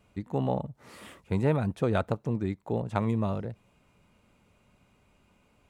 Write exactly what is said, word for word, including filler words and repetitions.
있고 뭐 굉장히 많죠. 야탑동도 있고 장미마을에.